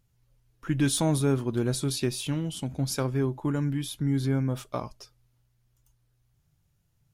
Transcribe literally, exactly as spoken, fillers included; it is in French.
Plus de cent œuvres de l'association sont conservées au Columbus Museum of Art.